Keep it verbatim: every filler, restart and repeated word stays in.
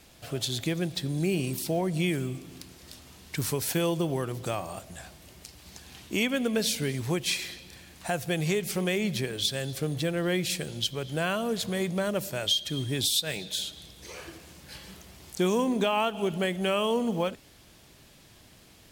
which is given to me for you to fulfill the word of God. Even the mystery which hath been hid from ages and from generations, but now is made manifest to his saints, to whom God would make known what